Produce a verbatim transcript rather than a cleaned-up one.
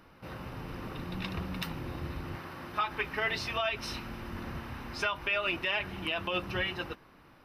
Cockpit courtesy lights, self-bailing deck. You have both drains at the